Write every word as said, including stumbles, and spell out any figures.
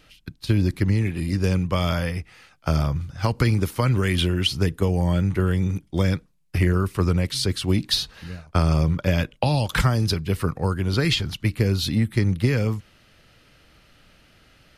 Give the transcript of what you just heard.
to the community than by um, helping the fundraisers that go on during Lent here for the next six weeks yeah. um, at all kinds of different organizations, because you can give